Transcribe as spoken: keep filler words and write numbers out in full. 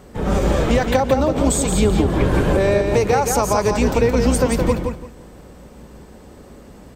e acaba não conseguindo é, pegar essa vaga de emprego justamente por